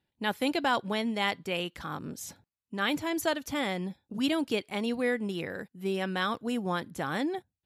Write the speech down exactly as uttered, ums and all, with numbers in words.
Now think about when that day comes. Nine times out of ten, we don't get anywhere near the amount we want done